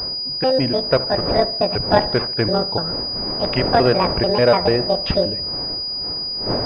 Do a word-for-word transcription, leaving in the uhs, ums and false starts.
Milita por los Deportes Temuco, equipo de la Primera B de Chile.